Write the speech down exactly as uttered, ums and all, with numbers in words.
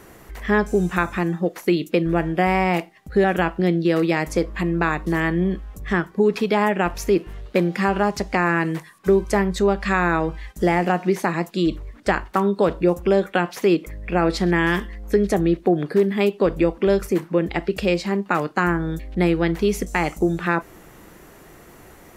ห้ากุมภาพันธ์หกสี่เป็นวันแรกเพื่อรับเงินเยียวยา เจ็ดพัน บาทนั้นหากผู้ที่ได้รับสิทธิ์เป็นข้าราชการลูกจ้างชั่วคราวและรัฐวิสาหกิจจะต้องกดยกเลิกรับสิทธิ์เราชนะซึ่งจะมีปุ่มขึ้นให้กดยกเลิกสิทธิ์บนแอปพลิเคชันเป๋าตังในวันที่สิบแปดกุมภาพันธ์